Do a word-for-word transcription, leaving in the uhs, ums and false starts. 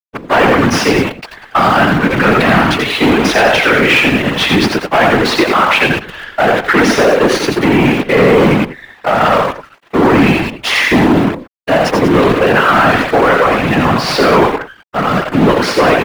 vitamin C. Uh, I'm going to go down to human saturation and choose the vitamin C option. I've preset this to be a uh, forty-two. That's a little bit high for it right now, so uh, it looks like